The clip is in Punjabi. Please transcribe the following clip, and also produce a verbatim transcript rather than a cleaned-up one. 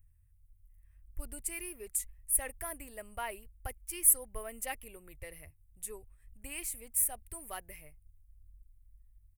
ਪੁਦੂਚੇਰੀ ਵਿੱਚ ਸੜਕਾਂ ਦੀ ਲੰਬਾਈ ਪੱਚੀ ਸੌ ਬਵੰਜਾ ਕਿਲੋਮੀਟਰ ਹੈ, ਜੋ ਦੇਸ਼ ਵਿੱਚ ਸਭ ਤੋਂ ਵੱਧ ਹੈ।